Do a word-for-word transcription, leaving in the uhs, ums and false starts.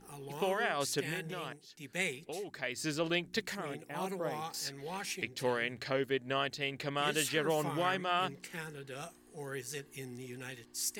Four hours to midnight. Debate All cases are linked to current outbreaks. And Victorian COVID nineteen Commander Jeroen Weimar. In Canada, or is it in the United States?